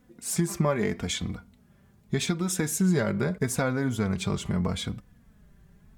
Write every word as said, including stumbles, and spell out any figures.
Sils Maria'ya taşındı. Yaşadığı sessiz yerde eserler üzerine çalışmaya başladı.